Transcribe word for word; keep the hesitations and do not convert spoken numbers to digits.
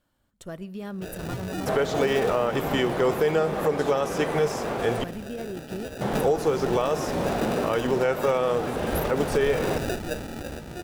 Especially uh, if you go thinner from the glass thickness, and also as a glass, uh, you will have, uh, I would say,